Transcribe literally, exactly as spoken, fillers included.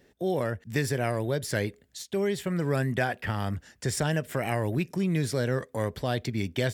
Or visit our website, stories from the run dot com, to sign up for our weekly newsletter or apply to be a guest